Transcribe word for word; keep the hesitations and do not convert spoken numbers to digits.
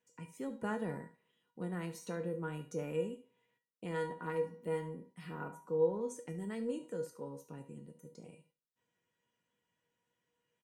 I feel better when I've started my day and I then have goals and then I meet those goals by the end of the day.